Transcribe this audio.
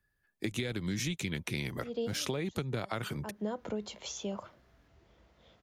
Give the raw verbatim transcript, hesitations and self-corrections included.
Ik hoor de muziek in een kamer, een slepende argent. Одна против всех.